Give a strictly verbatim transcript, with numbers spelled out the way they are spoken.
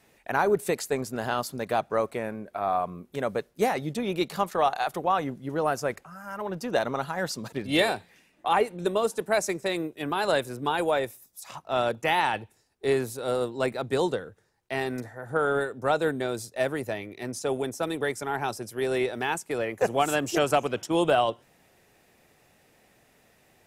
And I would fix things in the house when they got broken, um, you know, but yeah, you do, you get comfortable. After a while, you, you realize, like, oh, I don't want to do that. I'm going to hire somebody to yeah. do it. Yeah. I, the most depressing thing in my life is my wife's uh, dad is uh, like a builder, and her brother knows everything. And so when something breaks in our house, it's really emasculating, because one of them shows up with a tool belt.